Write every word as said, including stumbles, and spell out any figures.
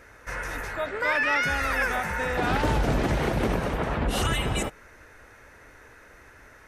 क्या गाना लगाते यार।